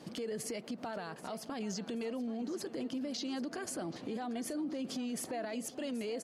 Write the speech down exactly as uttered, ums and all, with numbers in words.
queira se equiparar aos países de primeiro mundo, você tem que investir em educação. E realmente você não tem que esperar espremer